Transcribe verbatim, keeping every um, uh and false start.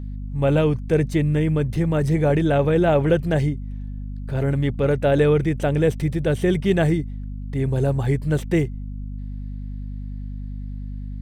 मला उत्तर चेन्नईमध्ये माझी गाडी लावायला आवडत नाही, कारण मी परत आल्यावर ती चांगल्या स्थितीत असेल की नाही ते मला माहीत नसते.